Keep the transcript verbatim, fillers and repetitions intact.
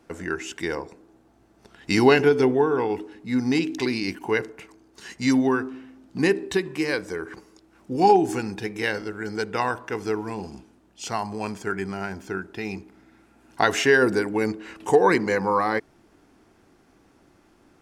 of your skill. You entered the world uniquely equipped. You were knit together, woven together in the dark of the room. Psalm one thirty-nine thirteen. I've shared that when Corey memorized